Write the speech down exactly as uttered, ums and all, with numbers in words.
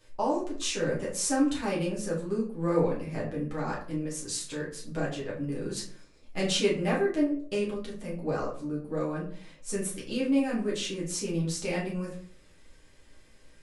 all but sure that some tidings of Luke Rowan had been brought in Missus Sturt's budget of news, and she had never been able to think well of Luke Rowan since the evening on which she had seen him standing with